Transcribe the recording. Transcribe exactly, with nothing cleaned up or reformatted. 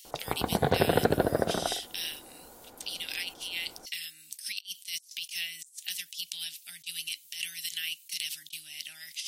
already been done, or, um, you know, I can't um, create this because other people have, are doing it better than I could ever do it, or